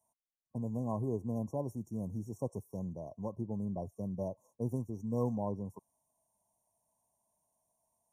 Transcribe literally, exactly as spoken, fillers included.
And the thing I'll hear is, man, Travis Etienne, he's just such a thin bet. And what people mean by thin bet, they think there's no margin for